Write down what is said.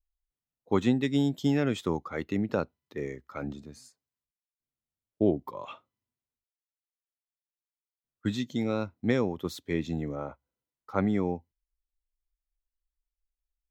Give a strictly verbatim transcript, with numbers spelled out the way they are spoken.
個人的に気になる人を書いてみたって感じです。ほうか。藤木が目を落とすページには、紙を